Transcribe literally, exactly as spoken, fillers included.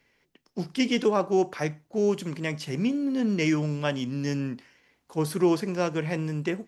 웃기기도 하고 밝고 좀 그냥 재밌는 내용만 있는 것으로 생각을 했는데